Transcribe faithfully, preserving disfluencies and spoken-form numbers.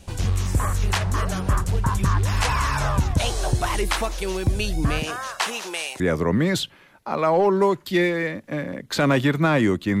Διαδρομής, αλλά όλο και ε, ξαναγυρνάει ο κίνδυνος.